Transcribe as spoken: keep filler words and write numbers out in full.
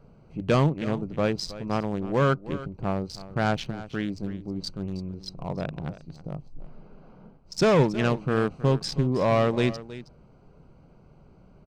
If you don't, you know, the device will not only work, it can cause crashing, freezing, blue screens, all that nasty stuff. So, you know, for folks who are lazy